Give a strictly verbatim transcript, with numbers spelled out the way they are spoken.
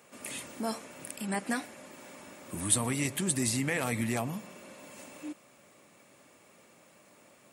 Bon, et maintenant? Vous envoyez tous des emails régulièrement?